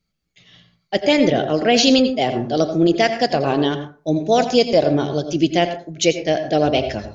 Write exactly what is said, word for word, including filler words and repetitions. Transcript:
Atendre el règim intern de la Comunitat Catalana on porti a terme l'activitat objecte de la beca.